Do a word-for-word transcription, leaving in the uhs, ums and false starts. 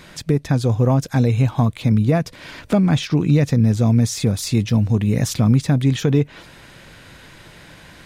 به تظاهرات علیه حاکمیت و مشروعیت نظام سیاسی جمهوری اسلامی تبدیل شده